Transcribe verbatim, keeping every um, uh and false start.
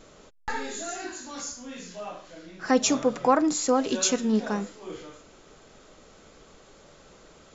хочу попкорн соль и черника